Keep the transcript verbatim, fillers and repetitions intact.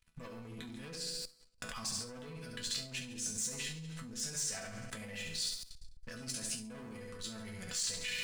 But when we do this, the possibility of distinguishing the sensation from the sense datum vanishes. At least I see no way of preserving the distinction.